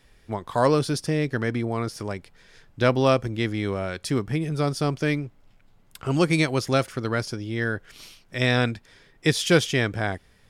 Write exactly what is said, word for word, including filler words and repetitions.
want Carlos's take, or maybe you want us to like double up and give you uh, two opinions on something. I'm looking at what's left for the rest of the year, and it's just jam-packed.